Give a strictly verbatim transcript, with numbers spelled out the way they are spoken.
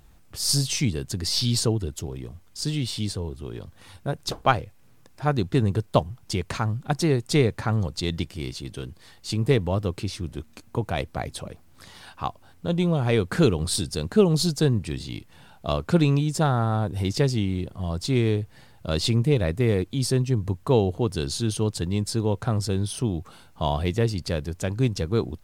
失去了这个吸收的作用，失去吸收的作用。那一摆它就变成一个洞，一个坑啊，这个、这个坑哦，这个入去的时阵，身体无法度吸收，就各改排出来。好，那另外还有克隆氏症，克隆氏症就是呃，可能以前或者是哦，这呃身体内底益生菌不够，或者是说曾经吃过抗生素，哦，或者是食着真菌食过有